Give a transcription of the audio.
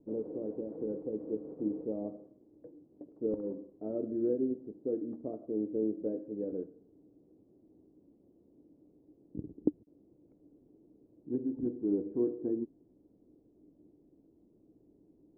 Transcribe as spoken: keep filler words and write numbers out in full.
looks like after I take this piece off. So I ought to be ready to start epoxying things back together. This is just a short segment.